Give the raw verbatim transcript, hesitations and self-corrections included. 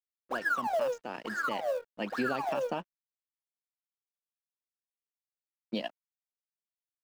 like some pasta instead. Like, do you like pasta? Yeah.